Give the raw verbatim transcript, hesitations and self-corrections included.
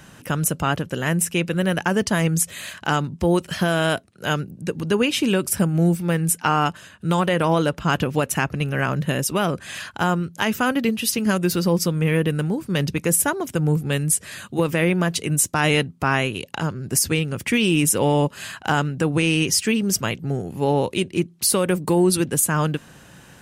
becomes a part of the landscape. And then at other times, um, both her, um, the, the way she looks, her movements are not at all a part of what's happening around her as well. Um, I found it interesting how this was also mirrored in the movement, because some of the movements were very much inspired by um, the swaying of trees, or um, the way streams might move, or it, it sort of goes with the sound of